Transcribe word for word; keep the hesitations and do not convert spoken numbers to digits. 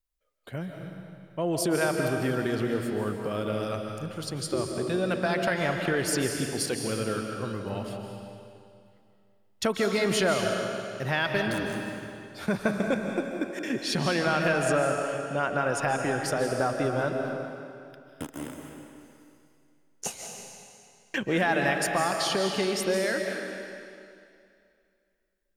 Okay. Well, we'll see what happens with Unity as we go forward, but uh, interesting stuff. They did end up backtracking. I'm curious to see if people stick with it or, or move off. Tokyo Game Show. It happened. Sean, you're not as uh, not not as happy or excited about the event. We had an Xbox showcase there.